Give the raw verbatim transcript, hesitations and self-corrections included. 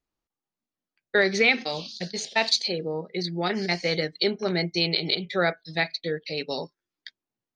For example, a dispatch table is one method of implementing an interrupt vector table.